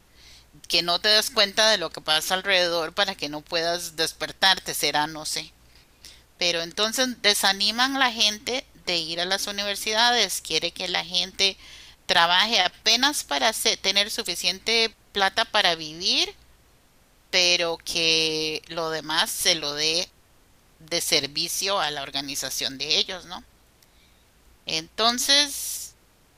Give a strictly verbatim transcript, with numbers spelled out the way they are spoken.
Que no te das cuenta de lo que pasa alrededor para que no puedas despertarte, será, no sé. Pero entonces desaniman a la gente de ir a las universidades, quiere que la gente trabaje apenas para hacer- tener suficiente plata para vivir, pero que lo demás se lo dé de servicio a la organización de ellos, ¿no? Entonces,